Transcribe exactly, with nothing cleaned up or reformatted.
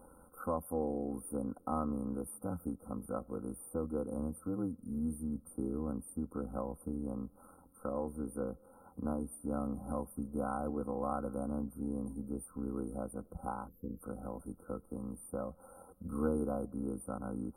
truffles, and I mean, the stuff he comes up with is so good, and it's really easy too, and super healthy. And Charles is a nice, young, healthy guy with a lot of energy, and he just really has a passion for healthy cooking. So great ideas on our youth